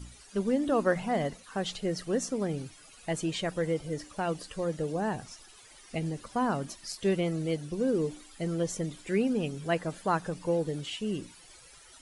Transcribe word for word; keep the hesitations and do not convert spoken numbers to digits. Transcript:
The wind overhead hushed his whistling as he shepherded his clouds toward the west, and the clouds stood in mid-blue and listened dreaming like a flock of golden sheep.